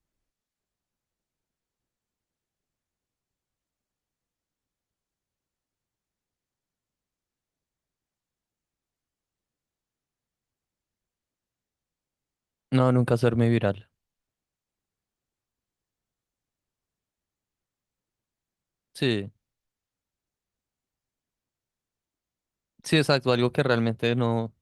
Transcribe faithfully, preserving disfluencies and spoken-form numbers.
No, nunca hacerme viral. Sí, sí, exacto, algo que realmente no.